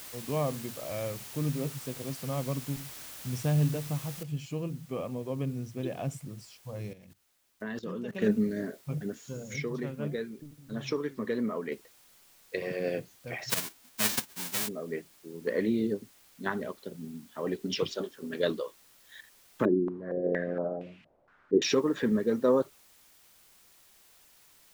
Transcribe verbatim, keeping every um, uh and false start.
الموضوع بيبقى كله دلوقتي الذكاء الاصطناعي برضو مسهل ده، فحتى في الشغل بيبقى الموضوع بالنسبة لي أسلس شوية يعني. انا عايز اقول انت لك كلمني. ان انا في انت شغلي في شغال مجال انا في شغلي في مجال المقاولات، آه، في تمام. حساب في مجال المقاولات، وبقالي يعني اكتر من حوالي اتناشر سنه في المجال دوت. فالشغل في المجال دوت